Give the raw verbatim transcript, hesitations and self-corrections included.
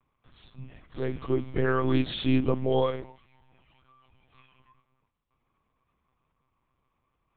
They could barely see the boy.